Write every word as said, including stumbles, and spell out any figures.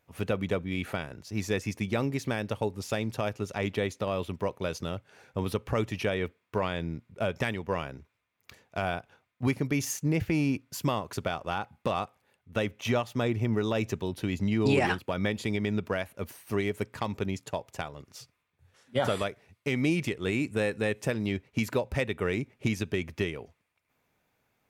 for W W E fans. He says he's the youngest man to hold the same title as A J Styles and Brock Lesnar, and was a protege of Brian, uh, Daniel Bryan. Uh, we can be sniffy smarks about that, but they've just made him relatable to his new audience yeah. by mentioning him in the breath of three of the company's top talents. Yeah. So, like, immediately they're they're telling you he's got pedigree. He's a big deal.